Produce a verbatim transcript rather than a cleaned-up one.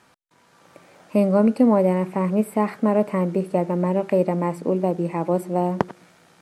هنگامی که مادرم فهمید، سخت مرا تنبیه کرد و مرا غیرمسئول و بی‌حواس و